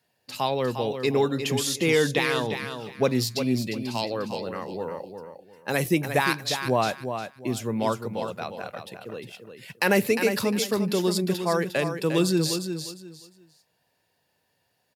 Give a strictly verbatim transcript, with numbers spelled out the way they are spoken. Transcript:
tolerable, tolerable in order in to order stare, to stare down, down what is deemed, what is deemed intolerable, intolerable in our world. In our world. And I think, and that's, I think that's what, what is remarkable, is remarkable about, that, about articulation. that articulation. And I think and it I comes think from Deleuze and Guattari and Deleuze's